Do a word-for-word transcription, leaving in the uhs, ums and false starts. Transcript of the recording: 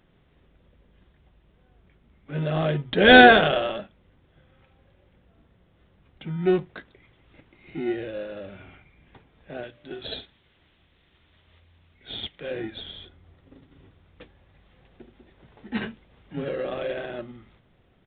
when I dare to look here at this space where I am